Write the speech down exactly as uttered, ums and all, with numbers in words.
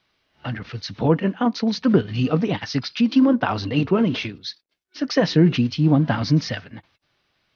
Underfoot support and outsole stability of the ASICS G T one thousand eight running shoes, successor G T one thousand seven.